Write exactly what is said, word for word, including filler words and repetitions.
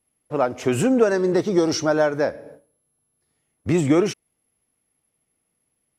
yapılan çözüm dönemindeki görüşmelerde biz görüş